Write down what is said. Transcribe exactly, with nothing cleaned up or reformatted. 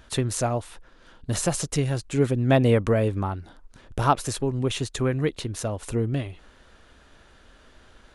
to himself, "Necessity has driven many a brave man. Perhaps this one wishes to enrich himself through me."